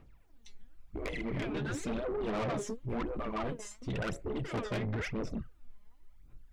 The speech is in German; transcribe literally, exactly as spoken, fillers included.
Gegen Ende desselben Jahres wurden bereits die ersten Mietverträge geschlossen.